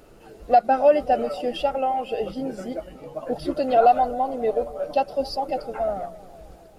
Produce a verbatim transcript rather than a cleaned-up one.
La parole est à Monsieur Charles-Ange Ginesy, pour soutenir l'amendement numéro quatre cent quatre-vingt-un.